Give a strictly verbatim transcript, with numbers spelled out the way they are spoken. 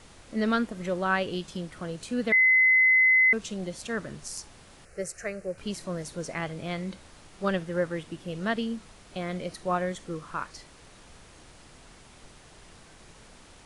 In the month of July eighteen twenty-two, there was an approaching disturbance. This tranquil peacefulness was at an end, one of the rivers became muddy, and its waters grew hot.